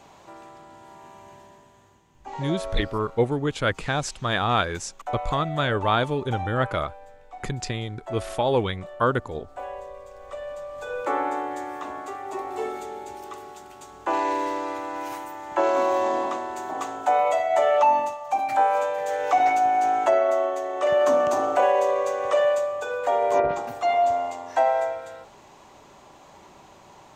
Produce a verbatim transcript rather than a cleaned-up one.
Newspaper over which I cast my eyes upon my arrival in America contained the following article.